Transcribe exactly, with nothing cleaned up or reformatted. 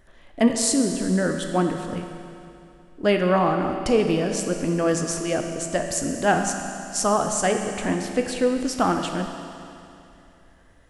and it soothed her nerves wonderfully. Later on, Octavia, slipping noiselessly up the steps in the dusk, saw a sight that transfixed her with astonishment.